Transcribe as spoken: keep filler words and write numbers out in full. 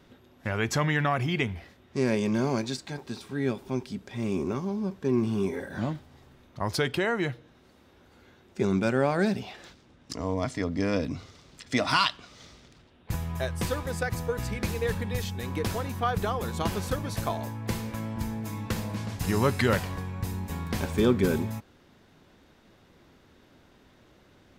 Yeah, they tell me you're not heating. Yeah, you know, I just got this real funky pain all up in here. Well, I'll take care of you. Feeling better already. Oh, I feel good. I feel hot. At Service Experts Heating and Air Conditioning, get twenty-five dollars off a service call. You look good. I feel good.